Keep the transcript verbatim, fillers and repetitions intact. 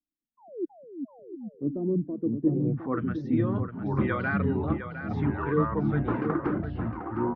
Obtenir informació, millorar-la, si ho creu convenient.